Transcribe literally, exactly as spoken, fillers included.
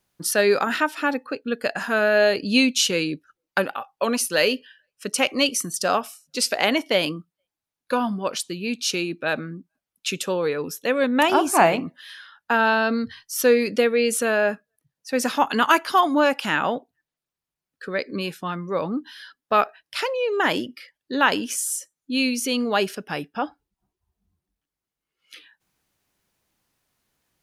So I have had a quick look at her YouTube. And honestly, for techniques and stuff, just for anything, go and watch the YouTube um, tutorials. They were amazing. Okay. Um, so there is a, so there's a hot, now I can't work out, correct me if I'm wrong, but can you make lace using wafer paper?